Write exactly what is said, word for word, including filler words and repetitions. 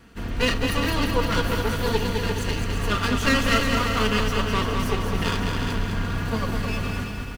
It, it's really for us, it's really interesting. So I'm sure there's more products that follow suit to that.